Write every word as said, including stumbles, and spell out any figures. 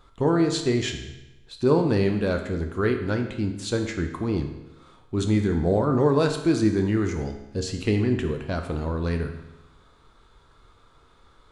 Victoria Station, still named after the great nineteenth century queen, was neither more nor less busy than usual as he came into it half an hour later.